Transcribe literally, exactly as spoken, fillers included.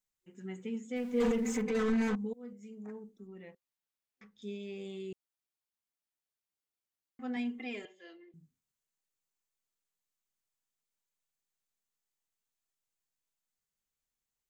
Mas tenho certeza que você tem uma boa desenvoltura, porque na empresa.